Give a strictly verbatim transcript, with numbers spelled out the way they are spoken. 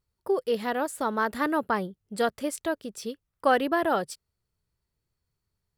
କୁ ଏହାର ସମାଧାନ ପାଇଁ ଯଥେଷ୍ଟ କିଛି କରିବାର ଅଛି ।